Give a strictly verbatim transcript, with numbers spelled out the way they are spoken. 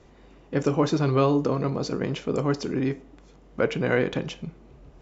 If the horse is unwell, the owner must arrange for the horse to receive veterinary attention.